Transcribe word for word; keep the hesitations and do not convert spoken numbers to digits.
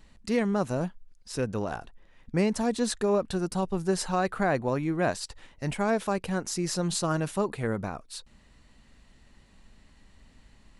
"Dear mother," said the lad, "mayn't I just go up to the top of this high crag while you rest, and try if I can't see some sign of folk hereabouts?"